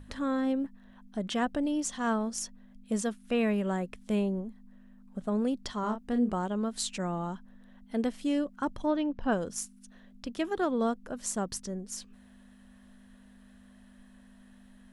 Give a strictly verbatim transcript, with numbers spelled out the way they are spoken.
time, a Japanese house is a fairy-like thing, with only top and bottom of straw and a few upholding posts to give it a look of substance.